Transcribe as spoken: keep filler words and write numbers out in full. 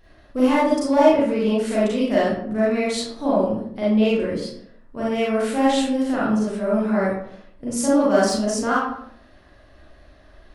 We had the delight of reading Friederike Bremer's Home and Neighbors when they were fresh from the fountains of her own heart, and some of us must not